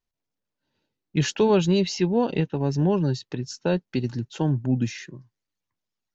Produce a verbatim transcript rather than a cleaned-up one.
И что важнее всего, это возможность предстать перед лицом будущего.